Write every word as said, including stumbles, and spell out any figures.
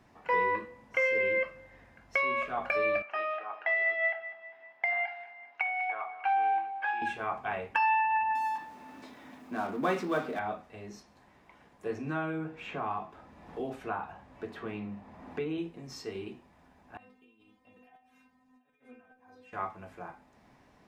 B, C, C sharp, D, D sharp, E, F, F sharp, G, G sharp, A. Now the way to work it out is there's no sharp or flat between B and C and E and F. Every note has a sharp and a flat.